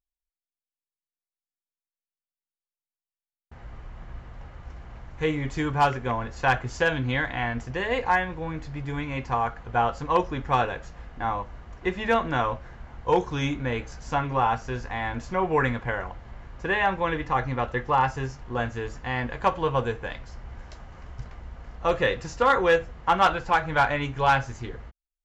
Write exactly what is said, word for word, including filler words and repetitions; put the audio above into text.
Hey YouTube, how's it going? It's Fatkus seven here, and today I am going to be doing a talk about some Oakley products. Now, if you don't know, Oakley makes sunglasses and snowboarding apparel. Today I'm going to be talking about their glasses, lenses, and a couple of other things. Okay, to start with, I'm not just talking about any glasses here.